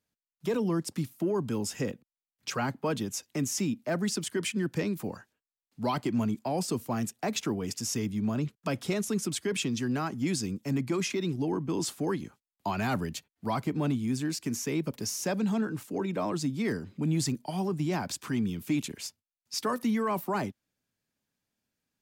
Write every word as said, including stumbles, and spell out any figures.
Get alerts before bills hit, track budgets, and see every subscription you're paying for. Rocket Money also finds extra ways to save you money by canceling subscriptions you're not using and negotiating lower bills for you. On average, Rocket Money users can save up to seven hundred forty dollars a year when using all of the app's premium features. Start the year off right